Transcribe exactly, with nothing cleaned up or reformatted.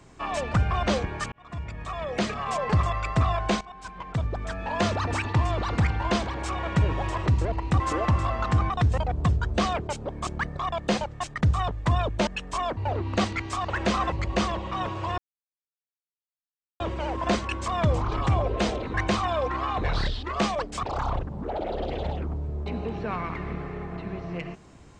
Too bizarre to resist.